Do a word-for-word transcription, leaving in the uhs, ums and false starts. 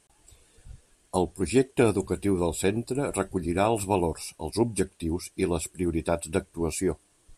El projecte educatiu del centre recollirà els valors, els objectius i les prioritats d'actuació.